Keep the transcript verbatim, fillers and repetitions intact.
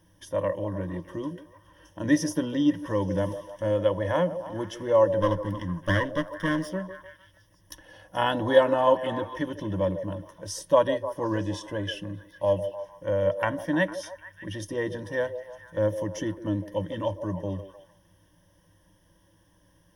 that are already approved. And this is the lead program uh, that we have, which we are developing in bile duct cancer. And we are now in the pivotal development, a study for registration of uh, Amphinex, which is the agent here, uh, for treatment of inoperable